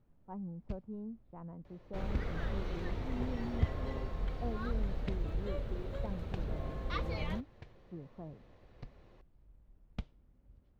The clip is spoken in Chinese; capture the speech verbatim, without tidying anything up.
欢迎收听迦南之声，二月十五日上次的语言智慧。